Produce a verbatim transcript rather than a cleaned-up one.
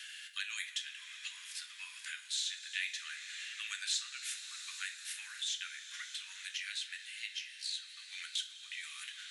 I know you turned on the path to the Bath house in the daytime, and when the sun had fallen behind the forest, I crept along the jasmine hedges of the woman's courtyard.